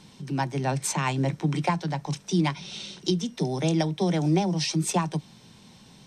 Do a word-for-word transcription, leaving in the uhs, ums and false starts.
dell'Alzheimer, pubblicato da Cortina Editore. L'autore è un neuroscienziato